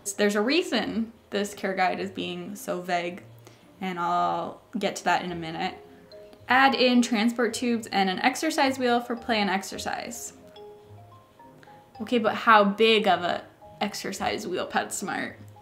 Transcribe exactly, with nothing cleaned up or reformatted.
There's a reason this care guide is being so vague, and I'll get to that in a minute. Add in transport tubes and an exercise wheel for play and exercise. Okay, but how big of a exercise wheel, PetSmart?